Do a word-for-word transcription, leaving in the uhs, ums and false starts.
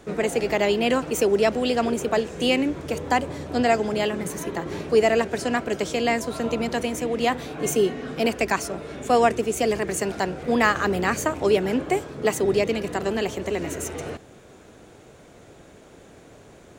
Me parece que Carabineros y Seguridad Pública Municipal tienen que estar donde la comunidad los necesita. Cuidar a las personas, protegerlas en sus sentimientos de inseguridad. Y sí, en este caso, fuegos artificiales representan una amenaza, obviamente, la seguridad tiene que estar donde la gente la necesite.